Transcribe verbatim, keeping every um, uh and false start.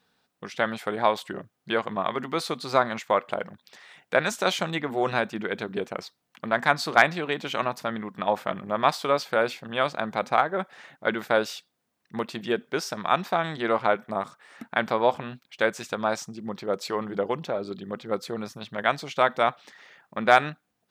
oder stelle mich vor die Haustür, wie auch immer. Aber du bist sozusagen in Sportkleidung. Dann ist das schon die Gewohnheit, die du etabliert hast. Und dann kannst du rein theoretisch auch nach zwei Minuten aufhören. Und dann machst du das vielleicht von mir aus ein paar Tage, weil du vielleicht motiviert bist am Anfang, jedoch halt nach ein paar Wochen stellt sich dann meistens die Motivation wieder runter. Also die Motivation ist nicht mehr ganz so stark da. Und dann